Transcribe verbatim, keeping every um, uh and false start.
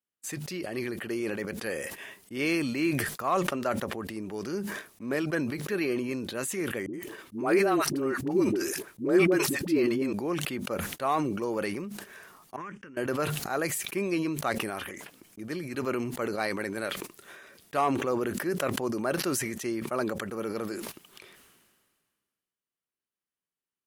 City அணிகளுக்கிடையே நடைபெற்ற ஏ league கால்பந்தாட்ட போட்டியின் போது மெல்பர்ன் விக்டரி அணியின் ரசிகர்கள் மைதானத்தினுள் புகுந்து மெல்பர்ன் சிட்டி அணியின் கோல் கீப்பர் டாம் குளோவரையும் ஆட்ட நடுவர் அலெக்ஸ் கிங்கையும் தாக்கினார்கள். இதில் இருவரும் படுகாயமடைந்தனர். டாம் குளோவருக்கு தற்போது மருத்துவ சிகிச்சை வழங்கப்பட்டு வருகிறது.